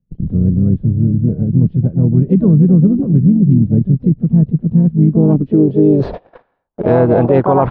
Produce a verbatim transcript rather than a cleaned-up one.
It don't really race as, as much as that now, but it does, it does. There was nothing between the teams, like, so it was tit for tat, tit for tat. We go on opportunities, uh, and they go on